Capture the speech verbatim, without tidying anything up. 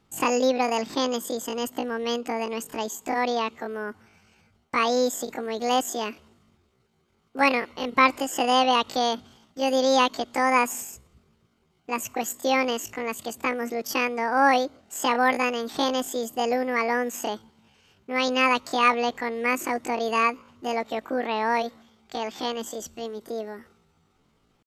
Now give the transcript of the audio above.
al libro del Génesis en este momento de nuestra historia como país y como iglesia? Bueno, en parte se debe a que yo diría que todas las cuestiones con las que estamos luchando hoy se abordan en Génesis del uno al once. No hay nada que hable con más autoridad de lo que ocurre hoy que el Génesis primitivo.